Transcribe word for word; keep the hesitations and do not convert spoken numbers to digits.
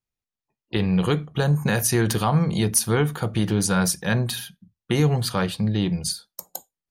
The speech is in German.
In Rückblenden erzählt Ram ihr zwölf Kapitel seines entbehrungsreichen Lebens.